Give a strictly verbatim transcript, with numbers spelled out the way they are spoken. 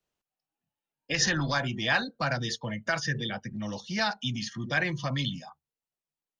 Es el lugar ideal para desconectarse de la tecnología y disfrutar en familia.